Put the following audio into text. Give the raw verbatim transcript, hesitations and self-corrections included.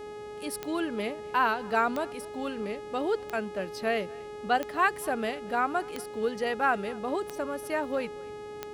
इसकुलमे आ गामक इसकुलमे बहुत अन्तर छै। बरखाक समय गामक इसकुल जयबामे बहुत समस्या होइत।